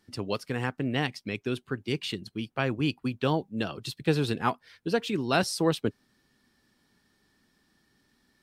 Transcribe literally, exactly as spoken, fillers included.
to what's going to happen next, make those predictions week by week. We don't know. Just because there's an out, there's actually less source material